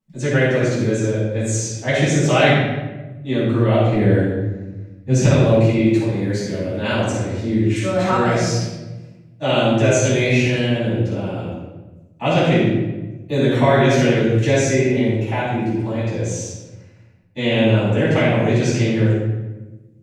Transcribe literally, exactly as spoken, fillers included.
It's a great place to visit. It's actually since I, you know, grew up here, it was kind of low key twenty years ago, but now it's like a huge Really happening. tourist um, destination. And um, I was actually in the car yesterday with Jesse and Kathy Duplantis, and uh, they were talking about they just came here